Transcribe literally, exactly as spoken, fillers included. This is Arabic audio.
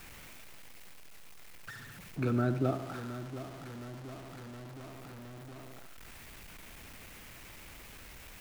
جماد لا.